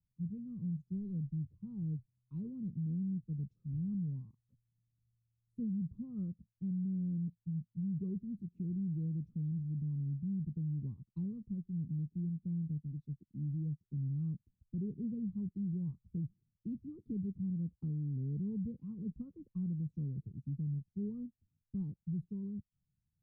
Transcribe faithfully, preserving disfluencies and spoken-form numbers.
I bring our own stroller because I want it mainly for the tram walk. So you park, and then you go through security where the trams would normally be, but then you walk. I love parking at Mickey and Friends. I think it's just the easiest in and out, but it is a healthy walk. So if your kids are kind of like a little bit out, like Parker's out of the stroller phase. He's almost four, but the stroller